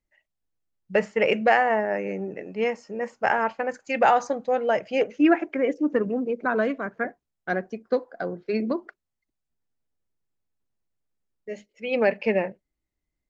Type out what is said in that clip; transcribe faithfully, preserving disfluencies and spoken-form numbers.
بس لقيت بقى يعني اللي هي الناس بقى عارفه، ناس كتير بقى اصلا بتوع اللايف، في في واحد كده اسمه تربون بيطلع لايف، عارفه؟ على التيك توك او الفيسبوك. ده ستريمر كده.